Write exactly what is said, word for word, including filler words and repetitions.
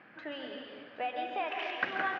three. Ready, set, three, two, one.